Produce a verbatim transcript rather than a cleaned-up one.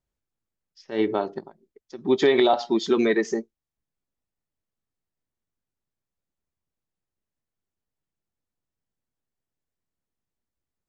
सही बात है भाई। अच्छा पूछो, एक लास्ट पूछ लो मेरे से।